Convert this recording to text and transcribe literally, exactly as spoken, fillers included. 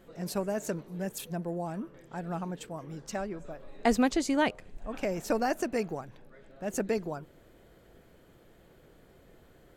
And so that's a, that's number one. I don't know how much you want me to tell you, but... As much as you like. Okay, so that's a big one. That's a big one.